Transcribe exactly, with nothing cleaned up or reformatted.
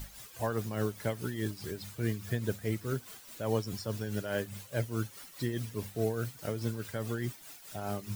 part of my recovery is, is putting pen to paper. That wasn't something that I ever did before I was in recovery. Um,